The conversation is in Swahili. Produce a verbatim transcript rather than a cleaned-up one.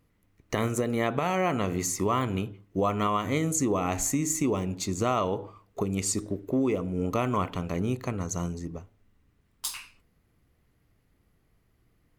Tanzania bara na visiwani wanawaenzi waasisi wa nchi zao kwenye sikukuu ya muungano wa Tanganyika na Zanzibar.